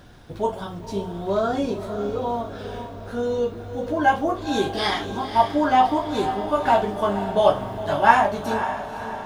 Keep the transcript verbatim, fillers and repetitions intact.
กูพูดความจริงเว้ยคือคือกูพูดแล้วพูดอีกอ่ะพอพูดแล้วพูดอีกกูก็กลายเป็นคนบ่นแต่ว่าจริงๆ